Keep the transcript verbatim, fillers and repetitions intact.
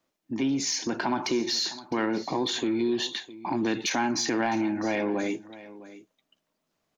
These locomotives were also used on the Trans-Iranian Railway.